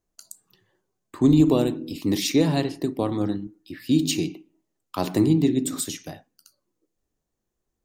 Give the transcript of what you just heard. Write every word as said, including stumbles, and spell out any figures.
Түүний бараг эхнэр шигээ хайрладаг бор морь нь эвхийчээд галдангийн дэргэд зогсож байв.